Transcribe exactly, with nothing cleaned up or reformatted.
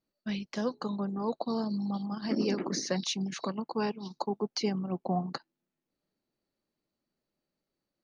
bahita bavuga ngo ni uwo kwa wa mu mama hariya gusa nshimishwa no kuba yari umukobwa utuye mu Rugunga